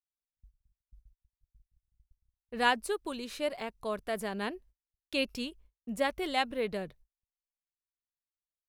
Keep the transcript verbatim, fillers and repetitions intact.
রাজ্য পুলিশের এক কর্তা জানান, কেটি, জাতে ল্যাব্রেডর